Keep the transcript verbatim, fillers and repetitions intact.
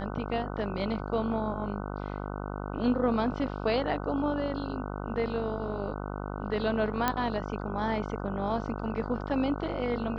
romántica también es como un romance fuera como del, de lo de lo normal, así como, ay, se conocen, como que justamente el nombre